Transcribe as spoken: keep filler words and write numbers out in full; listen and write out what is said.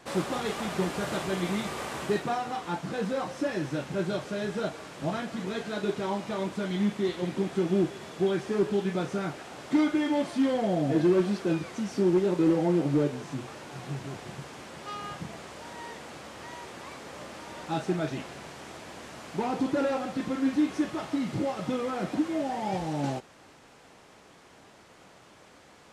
Ce soir équipe donc cet après-midi, départ à treize heures seize. treize heures seize, on a un petit break là de quarante à quarante-cinq minutes et on compte sur vous pour rester autour du bassin. Que d'émotion! Et je vois juste un petit sourire de Laurent Urvois d'ici. Ah, c'est magique. Bon, à tout à l'heure, un petit peu de musique, c'est parti. trois, deux, un, tout le monde!